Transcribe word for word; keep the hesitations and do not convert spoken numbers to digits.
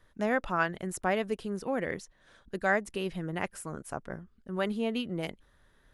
Thereupon, in spite of the king's orders, the guards gave him an excellent supper, and when he had eaten it,